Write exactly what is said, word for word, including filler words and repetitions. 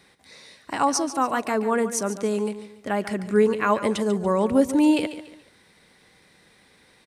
I also felt like I wanted something that I could bring out into the world with me.